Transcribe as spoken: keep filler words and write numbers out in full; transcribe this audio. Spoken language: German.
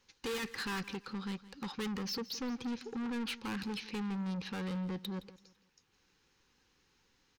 Der Krake korrekt, auch wenn das Substantiv umgangssprachlich feminin verwendet wird.